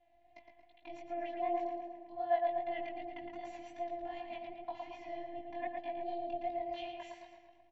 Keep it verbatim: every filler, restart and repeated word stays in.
His persons were under the system by an officer with dark and independent checks.